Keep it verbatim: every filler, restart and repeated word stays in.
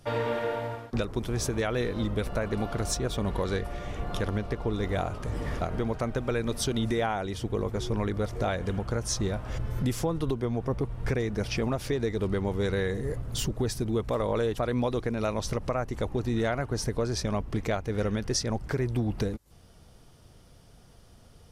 Dal punto di vista ideale, libertà e democrazia sono cose chiaramente collegate. Abbiamo tante belle nozioni ideali su quello che sono libertà e democrazia. Di fondo dobbiamo proprio crederci, è una fede che dobbiamo avere su queste due parole, fare in modo che nella nostra pratica quotidiana queste cose siano applicate, veramente siano credute.